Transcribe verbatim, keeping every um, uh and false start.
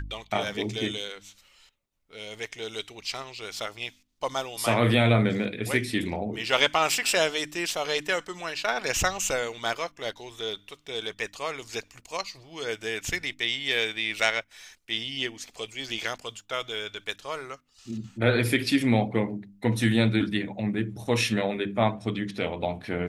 Donc, ah, avec, okay. le, le, euh, avec le, le taux de change, ça revient pas mal au même. Ça revient là, mais, mais effectivement. Oui. Mais j'aurais pensé que ça avait été, ça aurait été un peu moins cher, l'essence euh, au Maroc, là, à cause de tout euh, le pétrole. Là, vous êtes plus proche, vous, euh, de, tu sais, des pays, euh, des Ara- pays où ils produisent des grands producteurs de, de pétrole, là. Ben, effectivement, comme, comme tu viens de le dire, on est proche, mais on n'est pas un producteur. Donc, euh,